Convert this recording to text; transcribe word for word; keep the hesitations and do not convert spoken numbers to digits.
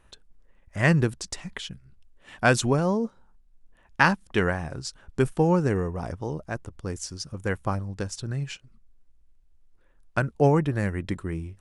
and of detection, as well after as before their arrival at the places of their final destination. An ordinary degree